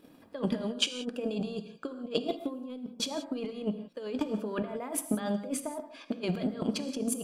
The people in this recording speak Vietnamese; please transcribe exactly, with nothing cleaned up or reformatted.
Tổng thống John Kennedy cùng đệ nhất phu nhân Jacqueline tới thành phố Dallas, bang Texas để vận động trong chiến dịch